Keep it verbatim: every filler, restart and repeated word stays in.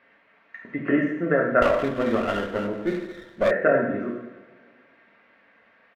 Die Christen werden daraufhin von Johannes ermutigt, weiter an Jesus